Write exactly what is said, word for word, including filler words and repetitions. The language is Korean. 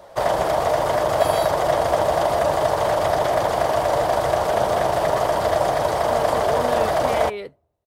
그래서 오늘 제